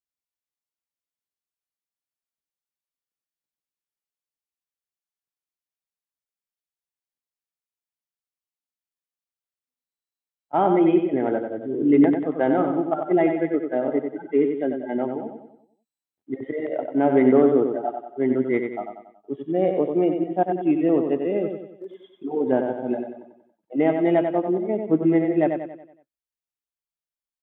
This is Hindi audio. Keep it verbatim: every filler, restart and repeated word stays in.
हाँ मैं यही कहने वाला था, जो लिनक्स होता है ना वो काफी लाइट वेट होता है और इतना तेज चलता है ना वो। जैसे अपना विंडोज होता है, विंडोज एट का, उसमें उसमें इतनी सारी चीजें होते थे, स्लो हो जाता था लैपटॉप। मैंने अपने लैपटॉप में खुद मेरे लैपटॉप